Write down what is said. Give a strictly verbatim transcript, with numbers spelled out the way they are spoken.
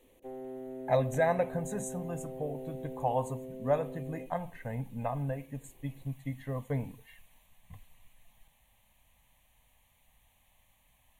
Alexander consistently supported the cause of the relatively untrained, non-native speaking teacher of English.